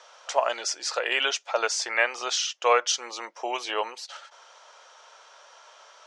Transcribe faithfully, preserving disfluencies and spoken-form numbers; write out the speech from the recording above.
eines israelisch-palästinensisch-deutschen Symposiums